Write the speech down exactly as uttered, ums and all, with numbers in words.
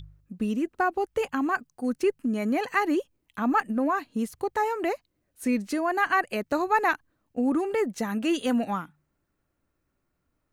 ᱵᱤᱨᱤᱫ ᱵᱟᱵᱚᱫᱛᱮ ᱟᱢᱟᱜ ᱠᱩᱪᱤᱛ ᱧᱮᱧᱮᱞ ᱟᱹᱨᱤ ᱟᱢᱟᱜ ᱱᱚᱶᱟ ᱦᱤᱸᱥ ᱠᱚ ᱛᱟᱭᱚᱢ ᱨᱮ ᱥᱤᱨᱡᱟᱹᱣᱟᱱᱟᱜ ᱟᱨ ᱮᱛᱚᱦᱚᱵ ᱟᱱᱟᱜ ᱩᱨᱩᱢ ᱨᱮ ᱡᱟᱸᱜᱮᱭ ᱮᱢᱚᱜᱼᱟ ᱾